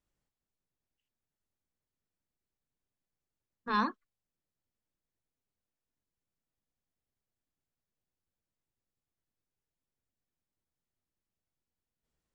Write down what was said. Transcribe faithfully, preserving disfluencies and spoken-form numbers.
हाँ।